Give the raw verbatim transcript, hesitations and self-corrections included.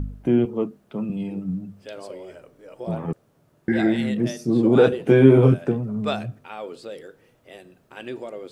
hotum. Is that all you have? Yeah, what? Yeah, and, and so I didn't know that, but I was there, and I knew what I was